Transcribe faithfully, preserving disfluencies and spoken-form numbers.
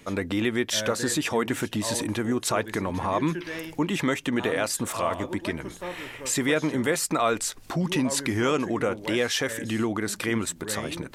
Herr Gelewitsch, dass Sie sich heute für dieses Interview Zeit genommen haben. Und ich möchte mit der ersten Frage beginnen. Sie werden im Westen als Putins Gehirn oder der Chefideologe des Kremls bezeichnet.